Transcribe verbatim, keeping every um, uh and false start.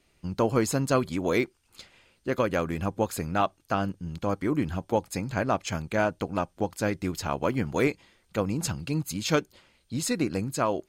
到去新州議會。一個由聯合國成立但唔代表聯合國整體立場嘅獨立國際調查委員會，舊年曾經指出，以色列領袖